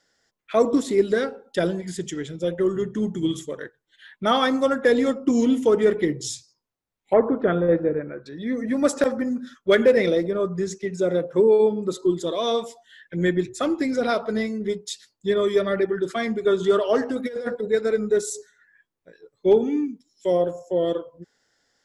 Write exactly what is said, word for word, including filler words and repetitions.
How to sail the challenging situations. I told you two tools for it. Now I'm going to tell you a tool for your kids. How to channelize their energy. You, you must have been wondering, like, you know, these kids are at home, the schools are off, and maybe some things are happening which, you know, you're not able to find because you're all together, together in this home for, for